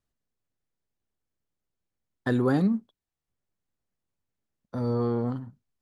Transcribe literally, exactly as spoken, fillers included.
ألوان. آه